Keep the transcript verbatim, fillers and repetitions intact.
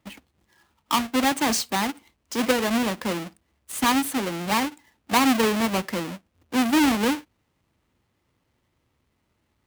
Ahıra taş ver, cigaramı yakayım. Sen salın gel, ben boyuna bakayım. Uzun yolu